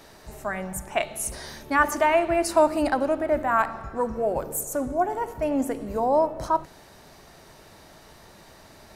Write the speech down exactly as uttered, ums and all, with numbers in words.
Friends, pets. Now today we're talking a little bit about rewards. So what are the things that your pup